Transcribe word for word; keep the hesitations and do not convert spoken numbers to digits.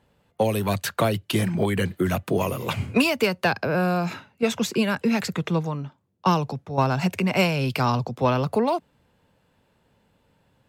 olivat kaikkien muiden yläpuolella. Mieti, että ö, joskus siinä yhdeksänkymmentäluvun alkupuolella, hetkinen eikä alkupuolella, kun loppu.